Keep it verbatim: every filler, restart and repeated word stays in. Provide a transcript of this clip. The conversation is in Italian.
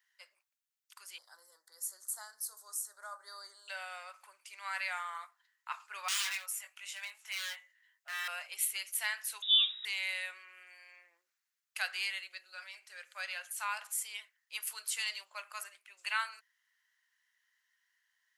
E così, ad esempio, se il senso fosse proprio il eh, continuare a, a provare o semplicemente eh, e se il senso fosse mm, cadere ripetutamente per poi rialzarsi in funzione di un qualcosa di più grande.